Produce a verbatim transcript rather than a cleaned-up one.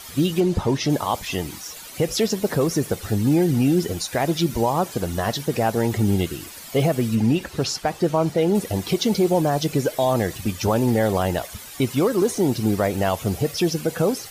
Vegan Potion Options. Hipsters of the Coast is the premier news and strategy blog for the Magic the Gathering community. They have a unique perspective on things, and Kitchen Table Magic is honored to be joining their lineup. If you're listening to me right now from Hipsters of the Coast,